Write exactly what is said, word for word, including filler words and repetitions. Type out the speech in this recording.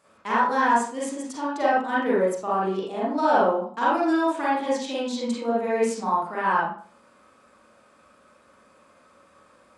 At last, this is tucked up under its body, and lo, our little friend has changed into a very small crab.